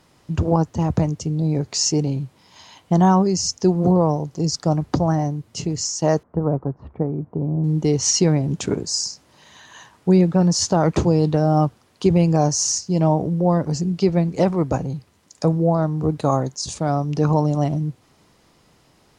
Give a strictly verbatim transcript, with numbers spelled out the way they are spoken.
what happened in New York City, and how is the world is going to plan to set the record straight in the Syrian truce. We are going to start with uh, giving us, you know, war, giving everybody a warm regards from the Holy Land.